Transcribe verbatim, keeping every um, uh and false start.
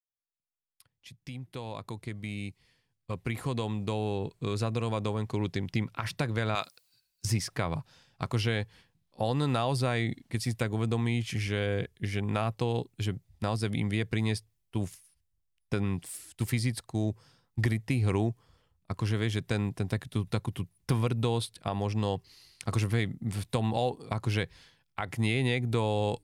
či týmto ako keby príchodom do Zadorová do Vancouveru tým, tým až tak veľa získava. Akože on naozaj, keď si tak uvedomíš, že, že na to, že naozaj im vie priniesť tú, ten, tú fyzickú gritty hru, akože vieš, že ten, ten takú, tú, takú tú tvrdosť a možno akože v tom, akože ak nie je niekto